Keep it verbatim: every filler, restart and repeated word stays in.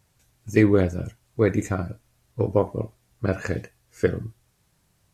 Ddiweddar wedi cael o bobl merched ffilm